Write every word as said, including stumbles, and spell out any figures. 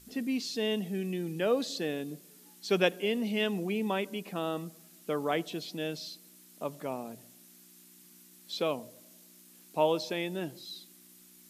to be sin who knew no sin, so that in him we might become the righteousness of God. So, Paul is saying this.